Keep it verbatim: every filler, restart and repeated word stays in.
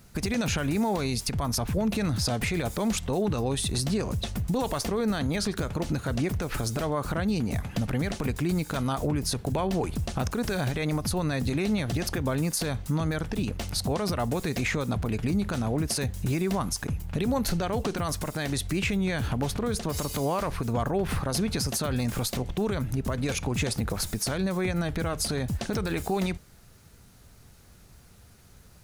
Катерина Шалимова и Степан Сафонкин сообщили о том, что удалось сделать. Было построено несколько крупных объектов здравоохранения, например, поликлиника на улице Кубовой. Открыто реанимационное отделение в детской больнице номер три. Скоро заработает еще одна поликлиника на улице Ереванской. Ремонт дорог и транспортное обеспечение, обустройство тротуаров и дворов, развитие социальной инфраструктуры и поддержка участников специальной военной операции – это далеко не